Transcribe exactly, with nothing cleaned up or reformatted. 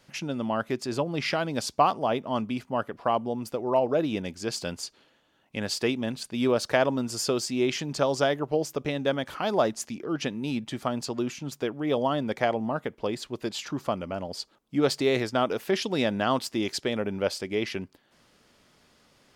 Action in the markets is only shining a spotlight on beef market problems that were already in existence. In a statement, the U S Cattlemen's Association tells AgriPulse the pandemic highlights the urgent need to find solutions that realign the cattle marketplace with its true fundamentals. U S D A has now officially announced the expanded investigation.